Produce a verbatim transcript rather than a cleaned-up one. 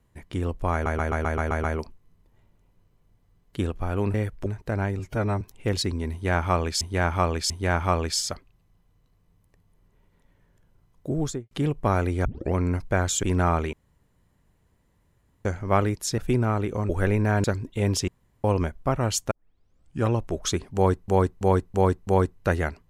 Kilpailu. Kilpailun heppu tänä iltana Helsingin jäähallissa, jäähallissa, jäähallissa. Kuusi kilpailijaa on päässyt finaaliin. Valitse finaali on puhelinäänsä ensi kolme parasta ja lopuksi voit, voit, voit, voit, voittajan.